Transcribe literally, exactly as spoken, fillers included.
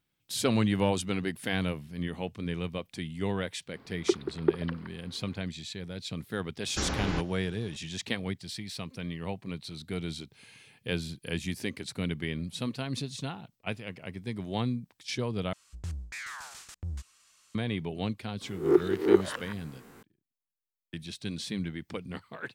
someone you've always been a big fan of, and you're hoping they live up to your expectations. And, and, and sometimes you say that's unfair, but that's just kind of the way it is. You just can't wait to see something, and you're hoping it's as good as it as as you think it's going to be. And sometimes it's not. I th- I can think of one show that I many, but one concert of a very famous band that they just didn't seem to be putting their heart